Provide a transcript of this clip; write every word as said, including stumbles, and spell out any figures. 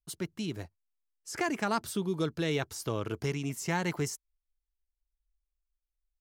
prospettive. Scarica l'app su Google Play App Store per iniziare questa